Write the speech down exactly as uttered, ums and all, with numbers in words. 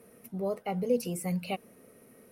Both abilities and character